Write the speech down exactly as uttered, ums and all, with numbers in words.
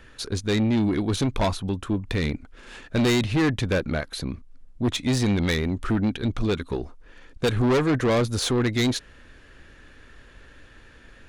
as they knew it was impossible to obtain, and they adhered to that maxim, which is in the main prudent and political, that whoever draws the sword against